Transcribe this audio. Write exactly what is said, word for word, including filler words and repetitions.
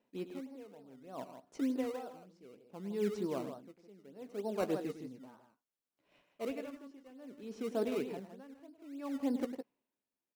이 텐트에 머물며 침대와 음식, 법률 지원, 백신 등을 제공받을 수 있습니다. 에릭 애덤스 시장은 이 시설이 단순한 캠핑용 텐트